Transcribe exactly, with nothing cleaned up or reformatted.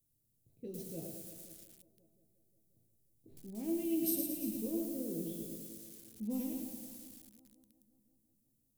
Kills God. Why am I eating so many burgers? What?